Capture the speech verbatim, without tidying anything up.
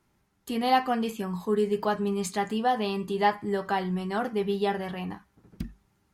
Tiene la condición jurídico-administrativa de entidad local menor de Villar de Rena.